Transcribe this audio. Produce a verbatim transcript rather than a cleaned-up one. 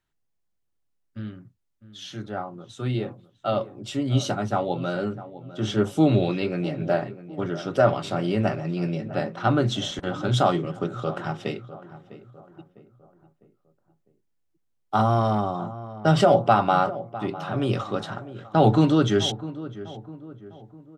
嗯，是这样的，所以呃，其实你想一想，我们就是父母那个年代，或者说再往上爷爷奶奶那个年代，他们其实很少有人会喝咖啡啊。那像我爸妈，对，他们也喝茶，那我更多的觉得是。